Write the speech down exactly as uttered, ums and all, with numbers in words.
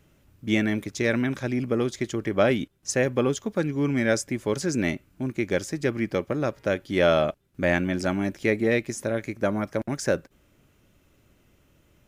B N M के chairman Khalil Bloch के छोटे भाई सैफ बलोच को पंजगूर में रियासती फोर्सेज ने उनके घर से जबरी तौर पर लापता किया। बयान में इल्जाम किया गया है कि इस तरह के इकदाम का मकसद